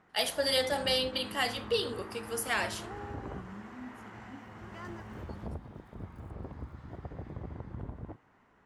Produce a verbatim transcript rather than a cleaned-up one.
A gente poderia também brincar de bingo. O que, que você acha?